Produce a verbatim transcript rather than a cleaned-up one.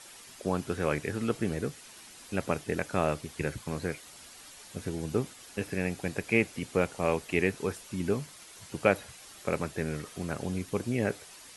cuánto se va a ir. Eso es lo primero, en la parte del acabado que quieras conocer. Lo segundo es tener en cuenta qué tipo de acabado quieres o estilo en tu casa, para mantener una uniformidad